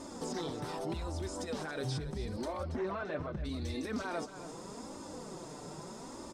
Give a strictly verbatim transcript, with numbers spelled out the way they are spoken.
Meals we still had a chip in. Raw deal I never been in. Them had a